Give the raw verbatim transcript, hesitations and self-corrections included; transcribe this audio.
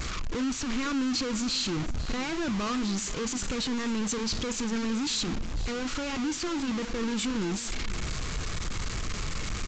ou isso realmente existiu? Para Eva Borges, esses questionamentos eles precisam existir. Ela foi absolvida pelo juiz